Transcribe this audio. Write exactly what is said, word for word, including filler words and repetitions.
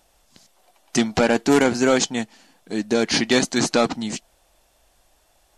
Temperatura wzrośnie do trzydziestu stopni